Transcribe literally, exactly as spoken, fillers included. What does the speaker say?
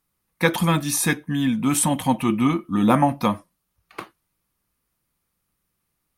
quatre-vingt-dix-sept mille deux cent trente-deux Le Lamentin